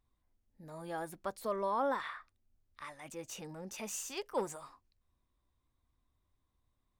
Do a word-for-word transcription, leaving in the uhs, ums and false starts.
侬要是被捉牢了，阿拉就请侬吃西瓜虫。